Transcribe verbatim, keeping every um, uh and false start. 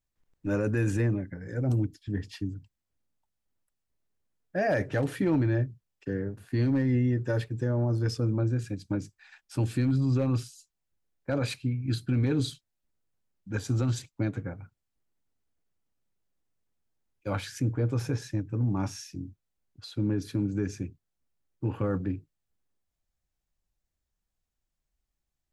Não era desenho, né, cara? Era muito divertido. É, que é o filme, né? Que é o filme e acho que tem umas versões mais recentes, mas são filmes dos anos. Cara, acho que os primeiros desses anos cinquenta, cara. Eu acho que cinquenta ou sessenta no máximo. Os primeiros filmes desse, do Herbie.